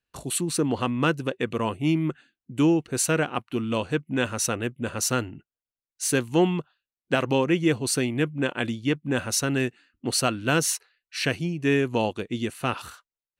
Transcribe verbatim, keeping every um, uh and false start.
خصوص محمد و ابراهیم دو پسر عبدالله ابن حسن ابن حسن. سوم درباره حسین ابن علی ابن حسن مثلث شهید واقعه فخ.